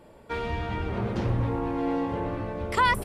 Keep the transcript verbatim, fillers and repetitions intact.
Cost